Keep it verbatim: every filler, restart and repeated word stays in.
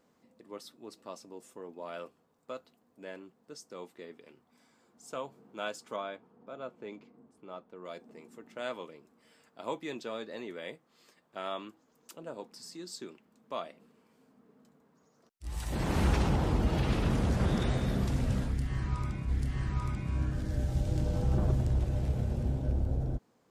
it was, was possible for a while, but then the stove gave in. So, nice try, but I think it's not the right thing for traveling. I hope you enjoyed anyway, um, and I hope to see you soon. Bye.